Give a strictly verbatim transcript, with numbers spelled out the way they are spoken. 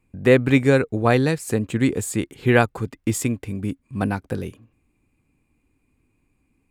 Debrigarh wildlife sanctuary ꯑꯁꯤ ꯍꯤꯔꯥꯀꯨꯗ ꯏꯁꯤꯡꯊꯤꯡꯕꯤ ꯃꯅꯥꯛꯇ ꯂꯩ꯫